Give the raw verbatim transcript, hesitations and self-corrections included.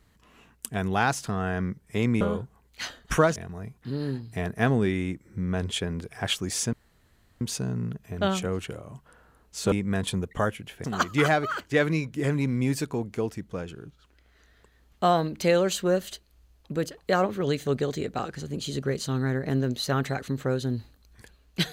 And last time, Amy oh. pressed family, mm. and Emily mentioned Ashley Simpson and oh. JoJo. So he mentioned the Partridge Family. Do you have do you have any do you have any musical guilty pleasures? Um, Taylor Swift, which I don't really feel guilty about because I think she's a great songwriter, and the soundtrack from Frozen.